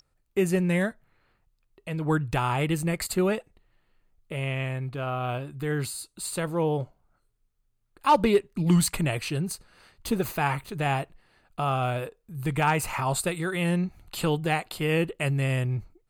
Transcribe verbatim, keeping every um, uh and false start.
is in there, and the word died is next to it. And uh, there's several, albeit loose connections, to the fact that uh, the guy's house that you're in killed that kid and then